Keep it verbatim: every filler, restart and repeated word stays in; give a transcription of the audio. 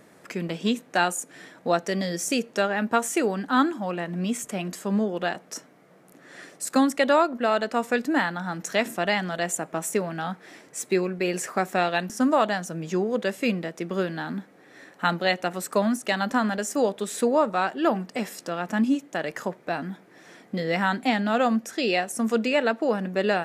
kunde hittas och att det nu sitter en person anhållen misstänkt för mordet. Skånska Dagbladet har följt med när han träffade en av dessa personer, spolbilschauffören som var den som gjorde fyndet i brunnen. Han berättar för Skånskan att han hade svårt att sova långt efter att han hittade kroppen. Nu är han en av de tre som får dela på en belöning.